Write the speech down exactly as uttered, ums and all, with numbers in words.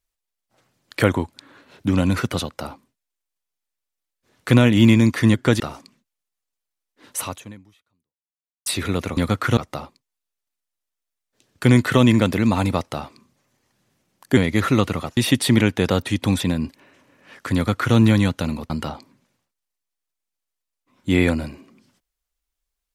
결국 누나는 흩어졌다. 그날 이니는 그녀까지 다. 사촌의 무식함이 흘러들어 그녀가 그러갔다. 그는 그런 인간들을 많이 봤다. 그에게 흘러들어갔다. 시치미를 떼다 뒤통수는 그녀가 그런 년이었다는 것 안다. 예연은